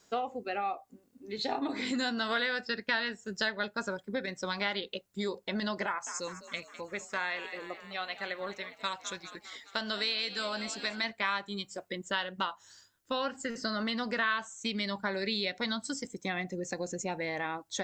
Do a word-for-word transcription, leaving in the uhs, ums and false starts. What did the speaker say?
tofu, però diciamo che non volevo cercare di assaggiare qualcosa perché poi penso magari è più, è meno grasso. Ecco, questa è, è l'opinione che alle volte mi faccio di cui- quando vedo nei supermercati inizio a pensare, bah, forse sono meno grassi, meno calorie. Poi non so se effettivamente questa cosa sia vera, cioè